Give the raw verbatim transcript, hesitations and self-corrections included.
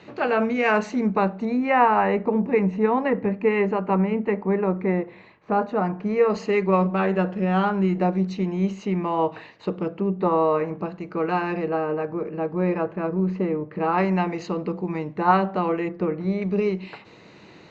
Tutta la mia simpatia e comprensione perché è esattamente quello che faccio anch'io, seguo ormai da tre anni da vicinissimo, soprattutto in particolare la, la gu- la guerra tra Russia e Ucraina, mi sono documentata, ho letto libri